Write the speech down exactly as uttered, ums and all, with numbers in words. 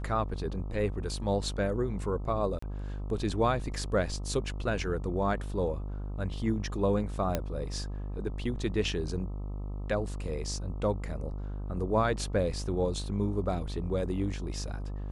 carpeted and papered a small spare room for a parlour, but his wife expressed such pleasure at the white floor and huge glowing fireplace, at the pewter dishes and delf case and dog kennel, and the wide space there was to move about in where they usually sat,